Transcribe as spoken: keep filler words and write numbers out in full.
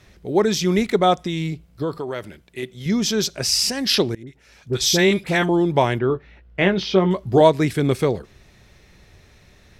But what is unique about the Gurkha Revenant? It uses essentially the same Cameroon binder and some broadleaf in the filler.